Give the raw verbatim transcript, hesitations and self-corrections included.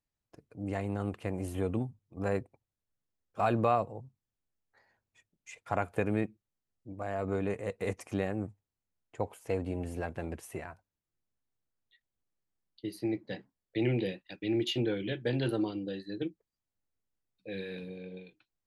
yayınlanırken izliyordum ve galiba o şey, karakterimi baya böyle e- etkileyen çok sevdiğim dizilerden birisi ya. Kesinlikle. Benim de, ya benim için de öyle. Ben de zamanında izledim. Ee,